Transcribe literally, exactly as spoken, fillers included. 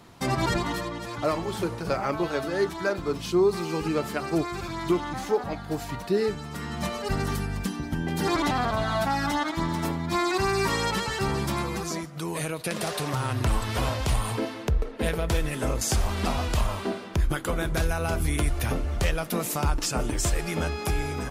Alors on vous souhaite un beau réveil, plein de bonnes choses. Aujourd'hui il va faire beau, donc il faut en profiter. Ero tentato ma no, oh, oh. E va bene lo so, oh, oh. Ma com'è bella la vita e la tua faccia alle sei di mattina.